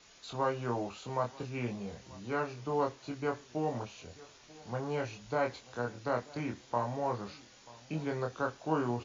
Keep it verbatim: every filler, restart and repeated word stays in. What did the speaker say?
свое усмотрение. Я жду от тебя помощи. Мне ждать, когда ты поможешь, или на какое